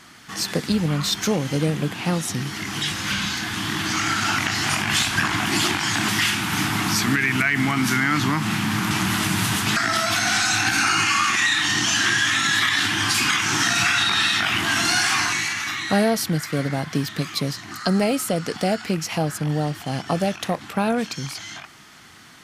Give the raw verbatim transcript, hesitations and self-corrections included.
But even on straw, they don't look healthy. Some really lame ones in there as well. I asked Smithfield about these pictures, and they said that their pigs' health and welfare are their top priorities.